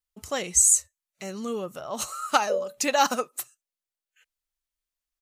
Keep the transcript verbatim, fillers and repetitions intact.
place in Louisville. I looked it up.